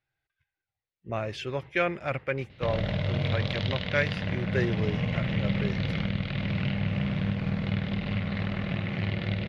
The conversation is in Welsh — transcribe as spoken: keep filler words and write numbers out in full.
Mae swyddogion arbenigol yn rhoi cefnogaeth i'w deulu ar hyn o bryd.